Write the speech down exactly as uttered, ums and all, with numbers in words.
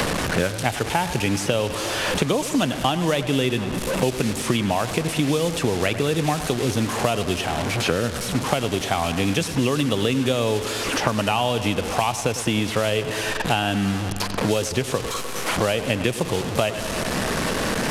Yeah. After packaging. So to go from an unregulated, open, free market, if you will, to a regulated market was incredibly challenging. Sure. It's incredibly challenging. Just learning the lingo, the terminology, the processes, right, um, was different, right, and difficult. But